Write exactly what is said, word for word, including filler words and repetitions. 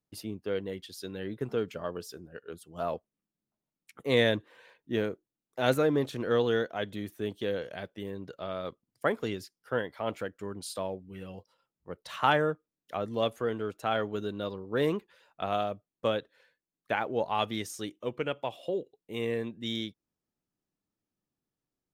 So you can throw Nature's in there. You can throw Jarvis in there as well. And, you know, as I mentioned earlier, I do think uh, at the end, uh, frankly, his current contract, Jordan Staal, will retire. I'd love for him to retire with another ring, uh, but that will obviously open up a hole in the